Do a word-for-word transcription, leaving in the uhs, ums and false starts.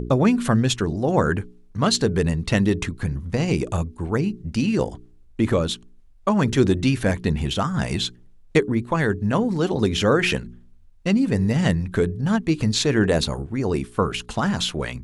A wink from Mister Lord must have been intended to convey a great deal, because, owing to the defect in his eyes, it required no little exertion, and even then could not be considered as a really first-class wink.